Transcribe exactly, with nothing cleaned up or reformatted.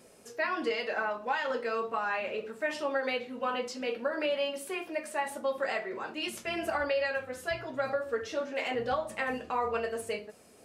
It was founded a while ago by a professional mermaid who wanted to make mermaiding safe and accessible for everyone. These fins are made out of recycled rubber for children and adults and are one of the safest.